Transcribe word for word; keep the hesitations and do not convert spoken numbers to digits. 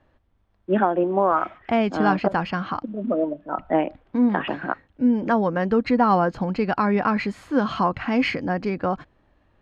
你好，林默。哎，曲老师，早上好。听众朋友们好。哎，嗯，早上好。嗯，那我们都知道啊，从这个二月二十四号开始呢，这个